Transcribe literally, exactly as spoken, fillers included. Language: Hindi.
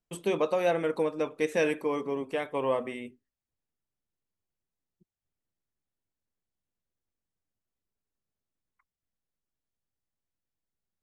कुछ तो बताओ यार मेरे को, मतलब कैसे रिकवर करूँ, क्या करूँ अभी।